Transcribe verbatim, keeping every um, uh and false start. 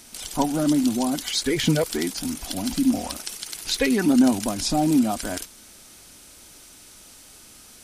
programming to watch, station updates, and plenty more. Stay in the know by signing up at